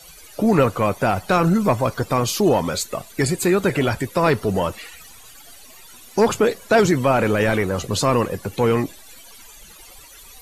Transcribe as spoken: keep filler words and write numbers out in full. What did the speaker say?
kuunnelkaa tää, tää on hyvä vaikka tää on Suomesta. Ja sit se jotenkin lähti taipumaan. Onks me täysin väärillä jäljillä, jos mä sanon, että toi on